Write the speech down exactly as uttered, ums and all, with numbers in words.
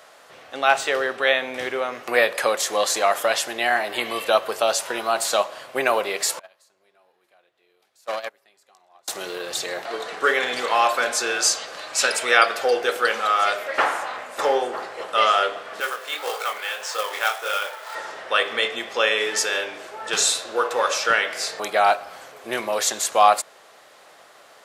And last year we were brand new to him. We had Coach Wilsey our freshman year, and he moved up with us pretty much, so we know what he expects and we know what we got to do. So everything's gone a lot smoother this year. We're bringing in new offenses since we have a whole different, uh, whole uh, different people coming in, so we have to like make new plays and just work to our strengths. We got new motion spots.